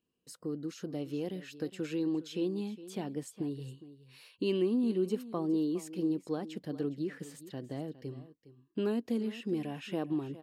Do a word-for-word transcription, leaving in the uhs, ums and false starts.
душу до веры, что чужие мучения тягостны ей. И ныне люди вполне искренне плачут о других и сострадают им. Но это лишь мираж и обман.